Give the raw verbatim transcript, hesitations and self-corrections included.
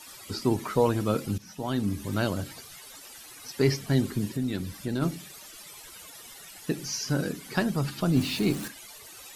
was still crawling about in slime when I left. Space-time continuum, you know? It's uh, kind of a funny shape.